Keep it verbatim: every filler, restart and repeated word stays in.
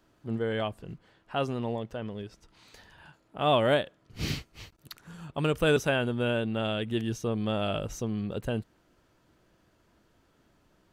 been very often. Hasn't in a long time, at least. All right. I'm going to play this hand and then uh, give you some, uh, some attention.